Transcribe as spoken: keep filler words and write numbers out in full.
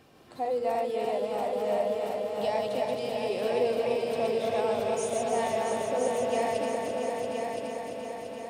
Kariyer yerler, gerçekleri öğrenmeye çalışan,